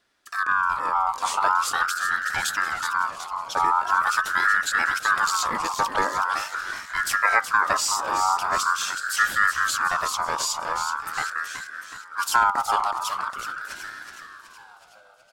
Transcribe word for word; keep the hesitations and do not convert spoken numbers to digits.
Das